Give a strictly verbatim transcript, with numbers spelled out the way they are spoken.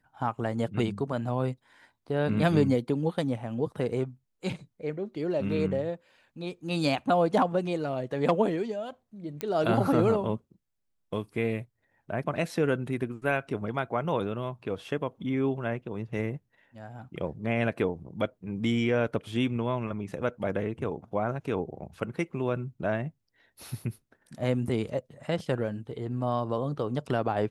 hoặc là nhạc Việt Ừ. của mình thôi, chứ Ừ. giống như Ừ. nhạc Trung Quốc hay nhạc Hàn Quốc thì em em đúng kiểu là nghe Ừ. để nghe nghe nhạc thôi chứ không phải nghe lời, tại vì không có hiểu gì hết, nhìn cái lời cũng Ờ, không hiểu luôn. o- ok. Đấy còn Ed Sheeran thì thực ra kiểu mấy bài quá nổi rồi đúng không, kiểu Shape of You đấy kiểu như thế, Dạ. kiểu nghe là kiểu bật đi ờ, tập gym đúng không, là mình sẽ bật bài đấy kiểu quá là kiểu phấn khích luôn đấy. Em thì Ed Ed Sheeran thì em ờ, vẫn ấn tượng nhất là bài